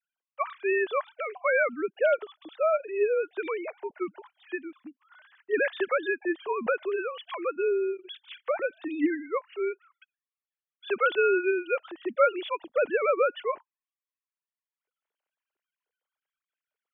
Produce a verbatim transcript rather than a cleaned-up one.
C'est incroyable le cadre, tout ça, et euh, c'est moi, il faut que pour kiffer de fou. Et là, je sais pas, j'étais sur le bateau des gens, j'étais en mode, euh, je sais pas, là, c'est genre, je je sais pas, j'apprécie pas, je me sentais pas bien là-bas, tu vois.